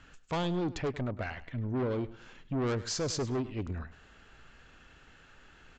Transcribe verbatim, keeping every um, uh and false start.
finally taken aback, and really, you were excessively ignorant.